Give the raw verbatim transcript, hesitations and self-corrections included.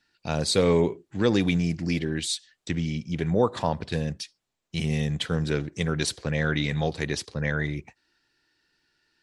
Uh, so really, we need leaders to be even more competent in terms of interdisciplinarity and multidisciplinary